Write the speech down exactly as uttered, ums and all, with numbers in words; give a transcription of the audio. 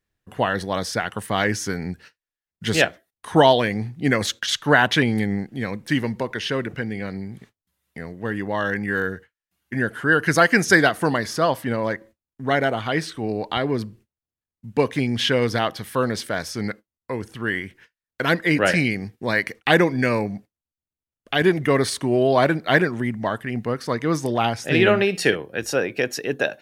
requires a lot of sacrifice and just yeah. crawling, you know, sc- scratching and, you know, to even book a show depending on, you know, where you are in your, in your career. Cause I can say that for myself, you know, like right out of high school, I was booking shows out to Furnace Fest in oh three and I'm eighteen. Right. Like, I don't know. I didn't go to school. I didn't, I didn't read marketing books. Like it was the last and thing. And you don't need to, it's like, it's it,